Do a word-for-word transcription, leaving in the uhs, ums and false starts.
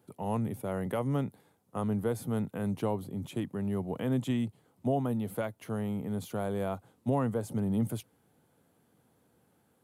on, if they're in government, um, investment and jobs in cheap renewable energy, more manufacturing in Australia, more investment in infrastructure.